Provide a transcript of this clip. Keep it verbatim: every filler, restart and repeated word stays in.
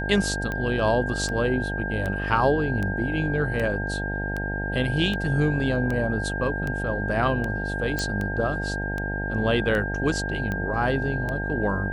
Instantly all the slaves began howling and beating their heads, and he to whom the young man had spoken fell down with his face in the dust, and lay there twisting and writhing like a worm.